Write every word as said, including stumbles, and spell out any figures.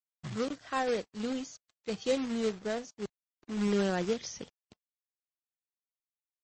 Ruth Harriet Lewis creció en New Brunswick, Nueva Jersey.